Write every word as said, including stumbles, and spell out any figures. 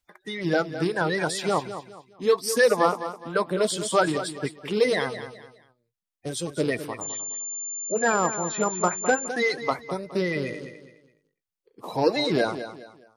actividad de navegación y observa lo que los usuarios teclean en sus teléfonos. Una función bastante, bastante jodida